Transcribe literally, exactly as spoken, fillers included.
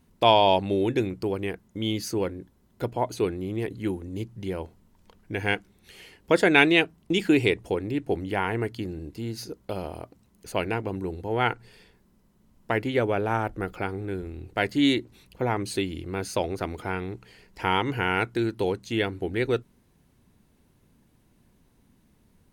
ต่อหมูหนึ่งตัวเนี่ยมีส่วนกระเพาะส่วนนี้เนี่ยอยู่นิดเดียวนะฮะเพราะฉะนั้นเนี่ยนี่คือเหตุผลที่ผมย้ายมากินที่ซอยนาคบำรุงเพราะว่าไปที่เยาวราชมาครั้งหนึ่งไปที่พระรามสี่มาสองสามครั้งถามหาตือโตเจียมผมเรียกว่า